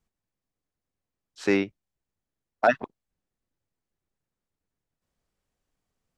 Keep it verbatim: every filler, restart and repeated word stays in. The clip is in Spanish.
Sí. Ay,